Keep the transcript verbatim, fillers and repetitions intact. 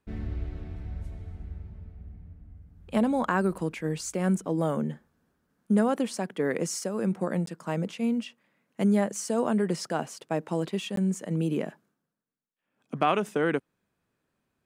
Animal agriculture stands alone. No other sector is so important to climate change, and yet so under-discussed by politicians and media. About a third of